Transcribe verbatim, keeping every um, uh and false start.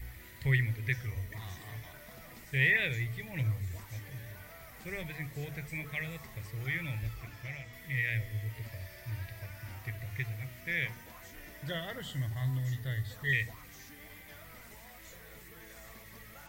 問いも出てくるわけですよ。で エーアイ は生き物なんですかと。それは別に鋼鉄の体とかそういうのを持ってるから エーアイ はロボットかなんとかって言ってるだけじゃなくて、じゃあある種の反応に対して